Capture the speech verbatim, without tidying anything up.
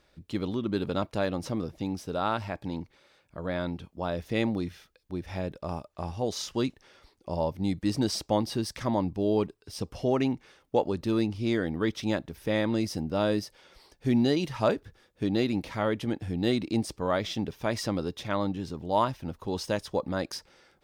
give a little bit of an update on some of the things that are happening around Y F M. We've we've had a, a whole suite of new business sponsors come on board, supporting what we're doing here and reaching out to families and those who need hope, who need encouragement, who need inspiration to face some of the challenges of life. And of course, that's what makes